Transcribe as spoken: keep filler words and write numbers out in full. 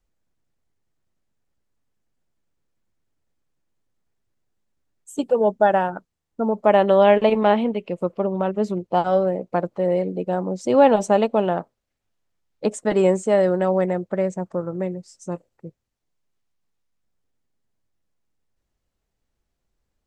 Sí, como para, como para no dar la imagen de que fue por un mal resultado de parte de él, digamos. Y bueno, sale con la experiencia de una buena empresa, por lo menos. O sea, que-